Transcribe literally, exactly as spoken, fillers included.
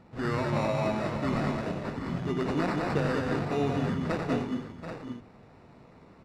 It was necessary to hold these questions